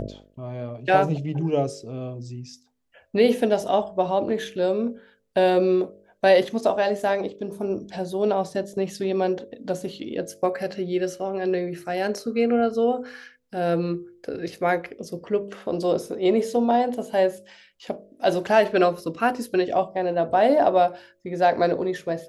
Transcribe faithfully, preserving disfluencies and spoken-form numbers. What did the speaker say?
Daher, ich weiß Ja, nicht, wie du das äh, siehst. nee, ich finde das auch überhaupt nicht schlimm, ähm, weil ich muss auch ehrlich sagen, ich bin von Person aus jetzt nicht so jemand, dass ich jetzt Bock hätte, jedes Wochenende irgendwie feiern zu gehen oder so. Ähm, d- ich mag so Club und so ist eh nicht so meins. Das heißt, ich habe, also klar, ich bin auf so Partys, bin ich auch gerne dabei, aber wie gesagt, meine Uni schmeißt